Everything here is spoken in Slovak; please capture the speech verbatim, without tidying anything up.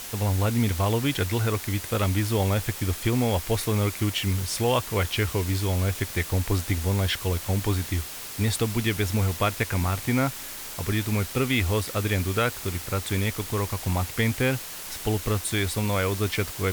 To volám Vladimír Valovič a dlhé roky vytváram vizuálne efekty do filmov a posledné roky učím Slovákov a Čechov vizuálne efekty a kompozity v online škole Kompozitív. Dnes to bude bez môjho parťaka Martina a bude tu môj prvý host Adrian Dudák, ktorý pracuje niekoľko rokov ako matte painter, spolupracuje so mnou aj od začiatku